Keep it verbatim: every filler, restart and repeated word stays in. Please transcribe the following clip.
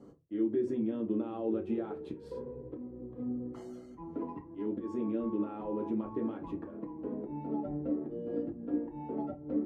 Eu desenhando na aula de artes. Eu desenhando na aula de matemática.